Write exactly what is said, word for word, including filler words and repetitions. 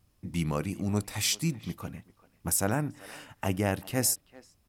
بیماری اونو تشدید میکنه. مثلا اگر کس